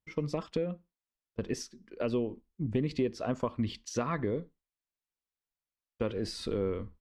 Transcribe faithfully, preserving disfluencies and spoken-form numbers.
schon sagte, das ist, also, wenn ich dir jetzt einfach nicht sage, das ist, äh,